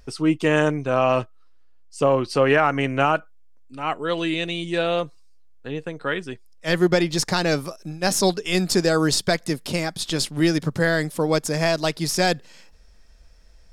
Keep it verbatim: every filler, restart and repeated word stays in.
this weekend. Uh, so so yeah, I mean, not not really any uh, anything crazy. Everybody just kind of nestled into their respective camps, just really preparing for what's ahead. Like you said,